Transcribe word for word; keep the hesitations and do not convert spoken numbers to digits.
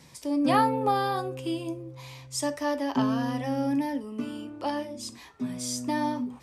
Gusto niyang maangkin sa kada araw na lumipas, mas na